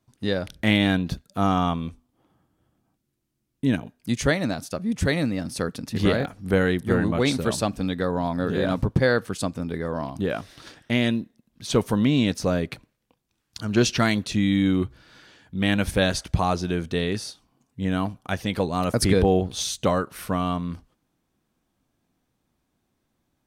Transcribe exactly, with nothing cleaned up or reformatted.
Yeah. And, um, you know, you train in that stuff. You train in the uncertainty, yeah, right? Very, very You're much waiting so. for something to go wrong, or yeah. you know, prepared for something to go wrong. Yeah. And so for me, it's like I'm just trying to manifest positive days. You know, I think a lot of That's people good. start from